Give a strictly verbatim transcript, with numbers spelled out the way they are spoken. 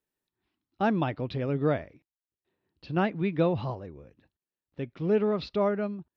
I'm Michael Taylor Gray. Tonight we go Hollywood. The glitter of stardom,